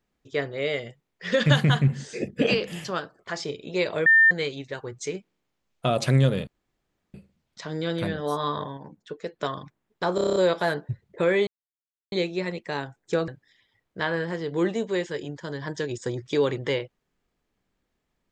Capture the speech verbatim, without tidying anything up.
얘기하네. 그게, 잠깐, 다시, 이게 얼마의 일이라고 했지? 아, 작년에 작년이면, 다녀왔어. 와, 좋겠다. 나도 약간 별 얘기하니까 기억, 나는 사실 몰디브에서 인턴을 한 적이 있어, 육 개월인데.